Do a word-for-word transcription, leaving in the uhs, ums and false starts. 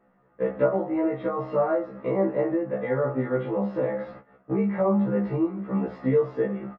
That doubled the N H L size and ended the era of the original six, we come to the team from the Steel City.